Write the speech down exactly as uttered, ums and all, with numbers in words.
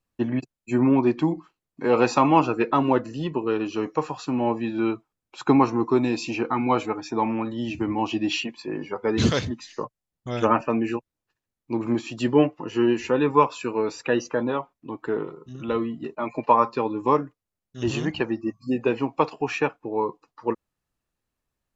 et lui du monde et tout. Et récemment, j'avais un mois de libre et j'avais pas forcément envie de. Parce que moi, je me connais. Si j'ai un mois, je vais rester dans mon lit, je vais manger des chips et je vais regarder Netflix, tu vois. Ouais, Je ouais. vais rien faire de mes jours. Donc je me suis dit bon, je, je suis allé voir sur euh, Skyscanner, donc euh, Mhm. là où il y a un comparateur de vol, et j'ai vu Mhm. qu'il y avait des billets d'avion pas trop chers pour, euh, pour